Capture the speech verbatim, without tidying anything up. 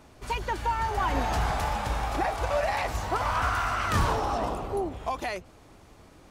Take the far one. Let's do this! Ah! Okay.